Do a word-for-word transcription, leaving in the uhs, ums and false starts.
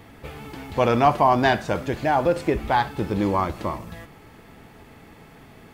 But enough on that subject. Now let's get back to the new iPhone.